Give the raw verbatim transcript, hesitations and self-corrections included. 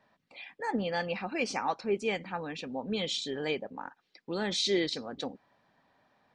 那你呢？你还会想要推荐他们什么面食类的吗？无论是什么种。